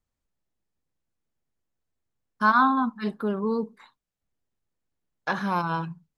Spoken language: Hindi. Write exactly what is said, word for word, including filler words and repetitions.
हाँ बिल्कुल वो। हाँ